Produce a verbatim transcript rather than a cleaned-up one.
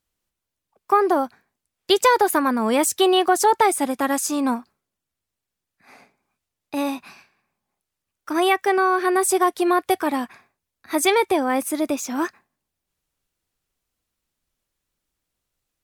今度リチャード様のお屋敷にご招待されたらしいの。ええ、婚約の話が決まってから初めてお会いするでしょ。